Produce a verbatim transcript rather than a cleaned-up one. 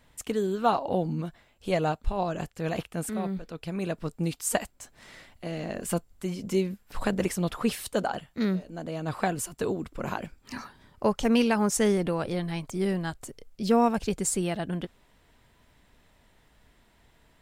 skriva om hela paret, hela äktenskapet mm. och Camilla på ett nytt sätt. Eh, så att det, det skedde liksom något skifte där mm. eh, när Diana själv satte ord på det här. Ja. Och Camilla, hon säger då i den här intervjun att jag var kritiserad under